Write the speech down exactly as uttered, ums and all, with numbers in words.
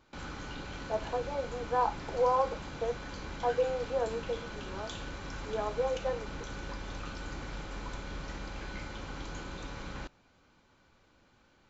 La troisième Viva World Cup organisée en Italie du Nord est un véritable succès.